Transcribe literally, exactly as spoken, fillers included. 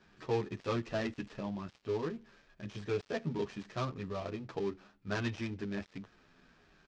called It's Okay to Tell My Story, and she's got a second book she's currently writing called Managing Domestic.